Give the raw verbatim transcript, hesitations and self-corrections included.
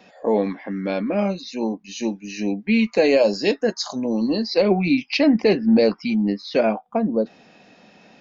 Ḥum ḥemmama, zub zub zubi, tayaziḍt ad texnunes, a wi yeččan tadmert-ines s uɛeqqa n waṭṭan.